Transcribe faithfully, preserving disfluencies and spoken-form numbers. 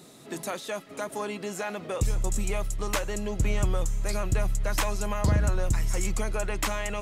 The top chef got forty designer belts. O P F look like the new B M F. Think I'm deaf, got stones in my right and left. How you crank up the car, ain't no